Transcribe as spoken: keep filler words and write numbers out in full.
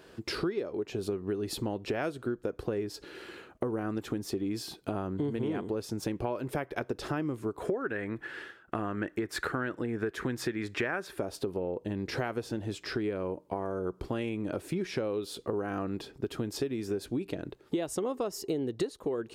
Trio, which is a really small jazz group that plays around the Twin Cities, um, mm-hmm. Minneapolis and Saint Paul. In fact, at the time of recording, um, it's currently the Twin Cities Jazz Festival, and Travis and his trio are playing a few shows around the Twin Cities this weekend. Yeah, some of us in the Discord